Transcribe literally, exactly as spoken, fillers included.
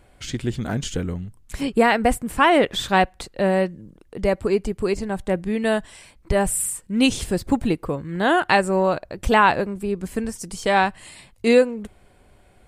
unterschiedlichen Einstellungen. Ja, im besten Fall schreibt äh, der Poet, die Poetin auf der Bühne das nicht fürs Publikum, ne? Also klar, irgendwie befindest du dich ja irgendwo